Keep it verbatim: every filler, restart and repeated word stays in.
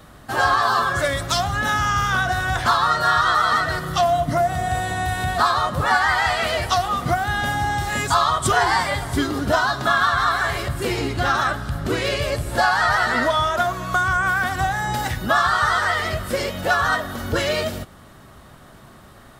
Say, oh Lord, oh Lord, oh praise, oh praise, oh praise, oh praise to the mighty God we serve. What a mighty, mighty God we